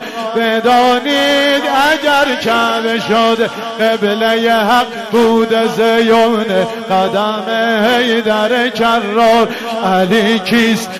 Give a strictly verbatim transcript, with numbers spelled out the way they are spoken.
بدانید اگر کعبه شد قبله حق بود زیون قدم حیدر کرار. علی کیست